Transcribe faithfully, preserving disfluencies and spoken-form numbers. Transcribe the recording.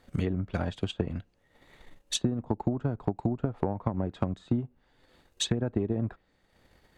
mellem Pleistocæn. Siden Crocuta Crocuta forekommer i Tongtse, sætter dette en